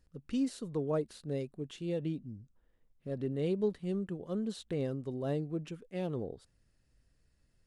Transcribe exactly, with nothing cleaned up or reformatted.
The piece of the white snake which he had eaten had enabled him to understand the language of animals.